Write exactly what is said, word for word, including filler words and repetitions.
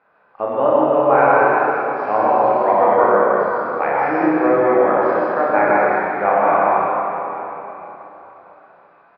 Among the classics, songs from a Birds by Sue Grove Morris is from Magazine dot com.